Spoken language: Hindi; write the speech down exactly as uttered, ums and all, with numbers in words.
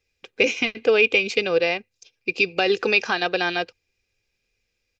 पे तो वही टेंशन हो रहा है क्योंकि बल्क में खाना बनाना